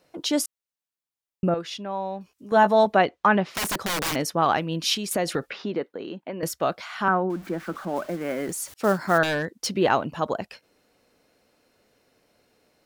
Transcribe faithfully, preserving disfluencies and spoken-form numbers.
just emotional level, but on a physical one as well. I mean, she says repeatedly in this book how difficult it is for her to be out in public.